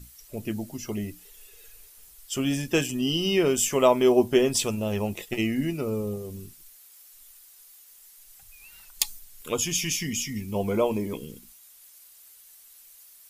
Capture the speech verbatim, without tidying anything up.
je comptais beaucoup sur les sur les États-Unis, euh, sur l'armée européenne si on arrive à en créer une. Euh... Ah si si si si. Non mais là on est on,